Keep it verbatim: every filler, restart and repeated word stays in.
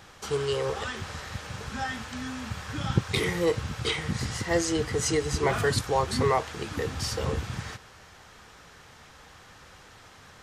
Continue. As you can see, this is my first vlog, so I'm not pretty good, so...